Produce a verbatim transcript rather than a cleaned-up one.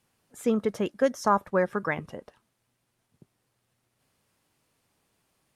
seem to take good software for granted.